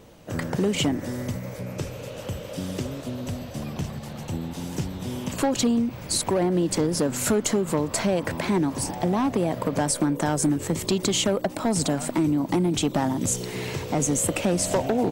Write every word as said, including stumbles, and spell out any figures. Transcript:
Lucian. fourteen square meters of photovoltaic panels allow the Equabus one thousand fifty to show a positive annual energy balance, as is the case for all